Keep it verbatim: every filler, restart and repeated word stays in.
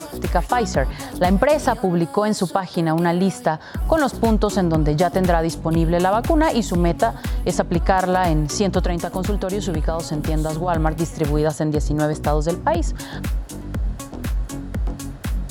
Pfizer. La empresa publicó en su página una lista con los puntos en donde ya tendrá disponible la vacuna y su meta es aplicarla en ciento treinta consultorios ubicados en tiendas Walmart distribuidas en diecinueve estados del país.